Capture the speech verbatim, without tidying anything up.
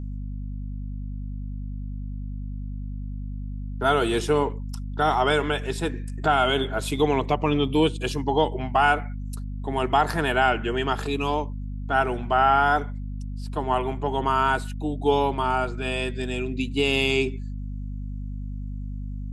Claro, y eso, claro, a ver, hombre, ese, claro, a ver, así como lo estás poniendo tú, es, es un poco un bar, como el bar general. Yo me imagino, claro, un bar es como algo un poco más cuco, más de tener un D J.